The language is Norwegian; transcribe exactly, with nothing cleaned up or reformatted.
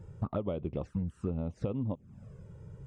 arbeiderklassens sønn.